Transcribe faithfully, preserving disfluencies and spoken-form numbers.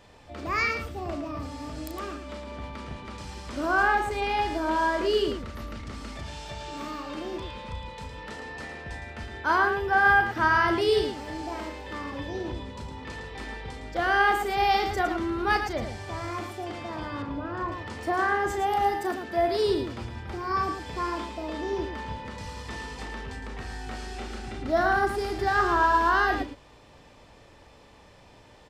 घ से घड़ी अंग खाली च से चम्मच छ से छतरी ज से जहाज